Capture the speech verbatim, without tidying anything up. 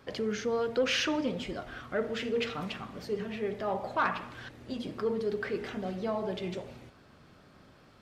就是说都收进去的，而不是一个长长的，所以它是到胯这，一举胳膊就都可以看到腰的这种。